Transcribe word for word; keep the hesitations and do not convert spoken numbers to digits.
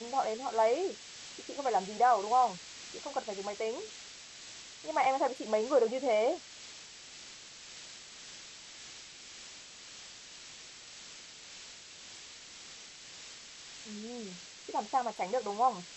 họ đến họ lấy. Thì chị không phải làm gì đâu đúng không? Chị không cần phải dùng máy tính. Nhưng mà em nói thật với chị, mấy người được như thế. Ừ, chứ làm sao mà tránh được đúng không?